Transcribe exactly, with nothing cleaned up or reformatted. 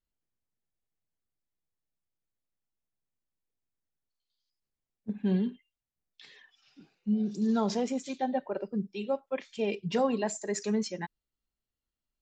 Ujú. Mm, No sé si estoy tan de acuerdo contigo porque yo vi las tres que mencionaste.